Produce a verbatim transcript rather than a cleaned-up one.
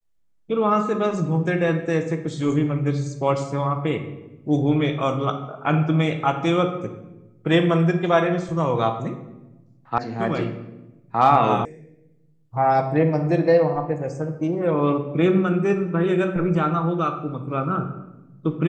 फिर वहां से बस घूमते टहलते ऐसे कुछ जो भी मंदिर स्पॉट्स थे वहां पे वो घूमे, और ला- अंत में आते वक्त प्रेम मंदिर के बारे में सुना होगा आपने। हाँ जी, हाँ क्यों जी। भाई। हाँ हाँ। वो। हाँ, प्रेम मंदिर गए, वहां पे दर्शन किए, और प्रेम मंदिर भाई अगर कभी जाना होगा आपको मथुरा ना, तो